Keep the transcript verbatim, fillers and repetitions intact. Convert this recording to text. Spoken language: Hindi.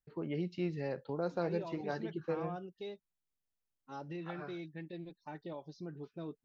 देखो यही चीज है, थोड़ा सा भाई अगर ऑफिस चिंगारी में की खा तरह। वान के आधे घंटे हाँ एक घंटे में खा के ऑफिस में ढुकना